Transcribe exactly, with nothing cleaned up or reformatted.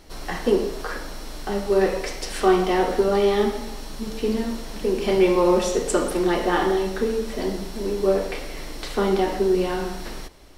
I think I work to find out who I am, if you know. I think Henry Moore said something like that, and I agree with him. We work to find out who we are.